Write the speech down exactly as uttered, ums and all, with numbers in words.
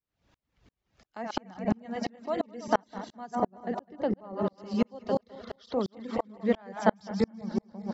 Афина, а мне на телефон написано, Маслова, это ты так балуешься, его-то что ж, телефон выбирает сам себе музыку.